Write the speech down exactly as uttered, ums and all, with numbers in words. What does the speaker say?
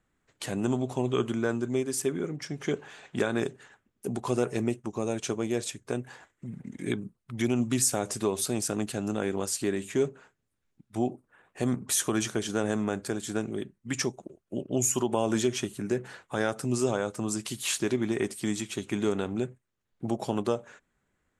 Kendimi bu konuda ödüllendirmeyi de seviyorum. Çünkü yani bu kadar emek, bu kadar çaba gerçekten e, günün bir saati de olsa insanın kendini ayırması gerekiyor. Bu hem psikolojik açıdan hem mental açıdan ve birçok u- unsuru bağlayacak şekilde hayatımızı, hayatımızdaki kişileri bile etkileyecek şekilde önemli. Bu konuda